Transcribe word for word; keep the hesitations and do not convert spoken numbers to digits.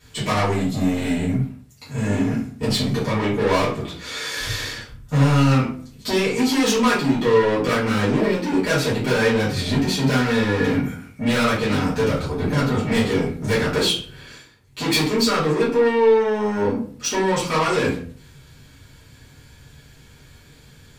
και παραγωγική, ε, έτσι, καταγωγικό output. Uh, και είχε ζωμάκι το πράγμα εδώ, γιατί κάθισα εκεί πέρα είναι τη συζήτηση, ήταν μία ώρα και ένα τέταρτο χοντρικά, τέλος μία και δέκα πες, και ξεκίνησα να το βλέπω στο, στο χαβαλέ.